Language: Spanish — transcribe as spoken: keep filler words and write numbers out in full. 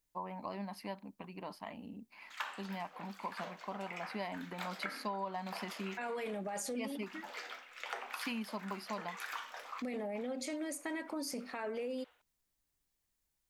Yo vengo de una ciudad muy peligrosa y pues me da como cosa recorrer la ciudad de, de noche sola, no sé si, Ah, bueno, va si solita. así, sí, so- voy sola. Bueno, de noche no es tan aconsejable ir